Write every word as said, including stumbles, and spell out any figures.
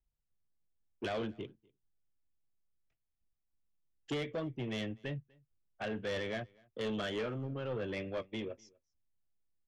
La última. ¿Qué continente alberga el mayor número de lenguas vivas?